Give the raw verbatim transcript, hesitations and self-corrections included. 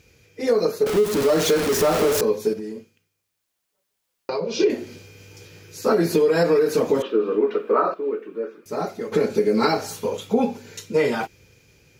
I onda se pusti dvadeset četiri sata se odsedi. Završi. Stavi se u redno, recimo hoćete za ručak pratu, uveć u deset sati, okrenete ga na stosku, ne ja.